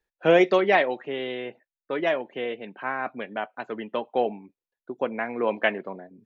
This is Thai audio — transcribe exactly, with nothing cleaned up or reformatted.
เฮ้ย โต๊ะใหญ่โอเค โต๊ะใหญ่โอเค เห็นภาพเหมือนแบบอัศวินโต๊ะกลม ทุกคนนั่งรวมกันอยู่ตรงนั้น